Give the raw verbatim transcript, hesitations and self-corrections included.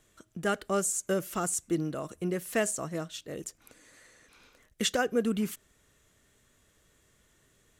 das als äh, Fassbinder in der Fässer herstellt. Ich stelle mir du die